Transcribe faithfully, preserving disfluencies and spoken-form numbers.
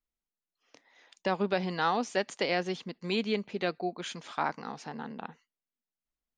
Darüber hinaus setzte er sich mit medienpädagogischen Fragen auseinander.